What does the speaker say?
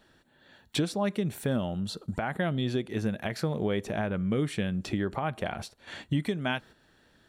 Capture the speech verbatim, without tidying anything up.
Just like in films, background music is an excellent way to add emotion to your podcast. You can match